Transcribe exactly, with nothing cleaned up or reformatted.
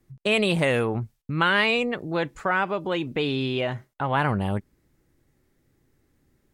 Anywho, mine would probably be, oh, I don't know.